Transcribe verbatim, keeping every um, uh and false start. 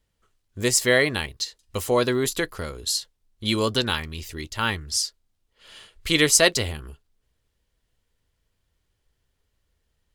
This very night, before the rooster crows, you will deny me three times." Peter said to him,